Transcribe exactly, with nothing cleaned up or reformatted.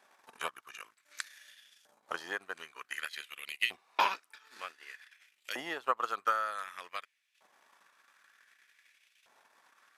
Buongiorno Pujol. President, benvingut i gràcies per venir aquí. Bon dia. Ahir es va presentar el bar